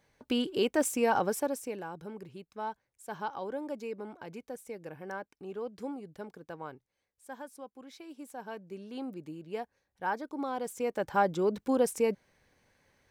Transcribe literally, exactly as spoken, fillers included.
अपि एतस्य अवसरस्य लाभं गृहीत्वा सः औरङ्गजेबम् अजितस्य ग्रहणात् निरोद्धुं युद्धं कृतवान्, सः स्वपुरुषैः सह दिल्लीं विदीर्य राजकुमारस्य तथा जोधपुरस्य